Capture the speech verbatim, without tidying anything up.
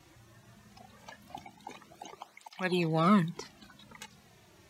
What do you want?